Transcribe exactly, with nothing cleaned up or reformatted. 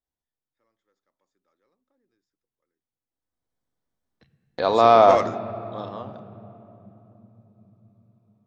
Se ela não tivesse capacidade, ela não estaria nesse trabalho aí. Ela... Uhum.